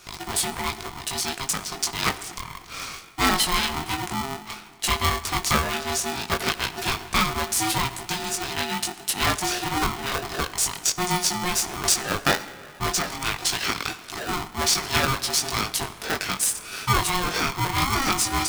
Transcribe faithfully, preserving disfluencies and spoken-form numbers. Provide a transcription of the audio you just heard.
我喜欢我就是一个长成这个样子的。那所以我并不觉得它只会就是一个配影片，但我只觉得不定义是一个 YouTube， 主要就是因为我的手机是为什么是二本，我讲的哪去看的？我想要的就是那种 podcast。我觉得我原本还是会